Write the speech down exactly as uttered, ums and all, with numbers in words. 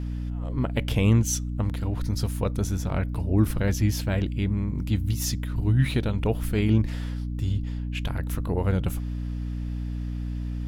man erkennt es am Geruch dann sofort, dass es alkoholfreies ist, weil eben gewisse Gerüche dann doch fehlen, die stark vergoren oder